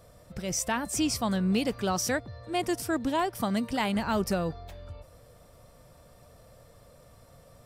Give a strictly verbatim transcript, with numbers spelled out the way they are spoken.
Prestaties van een middenklasser met het verbruik van een kleine auto.